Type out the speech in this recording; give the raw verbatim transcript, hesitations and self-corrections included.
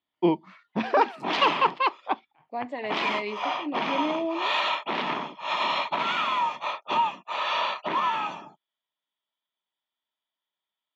Uh. Cónchale, si me dice que no tiene uno.